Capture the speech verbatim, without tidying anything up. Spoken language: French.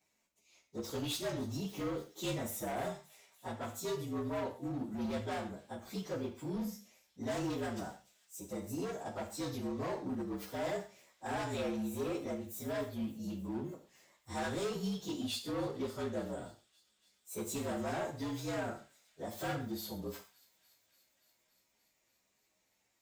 Notre Mishnah nous dit que Kenasa, à partir du moment où le Yabam a pris comme épouse la Yevama, c'est-à-dire à partir du moment où le beau-frère a réalisé la mitzvah du Yiboum, Harehi Keishto Lechol Davar. Cette Yevama devient la femme de son beau-frère.